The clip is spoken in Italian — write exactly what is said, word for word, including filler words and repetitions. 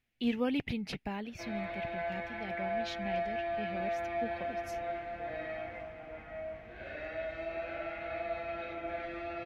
I ruoli principali sono interpretati da Romy Schneider e Horst Buchholz.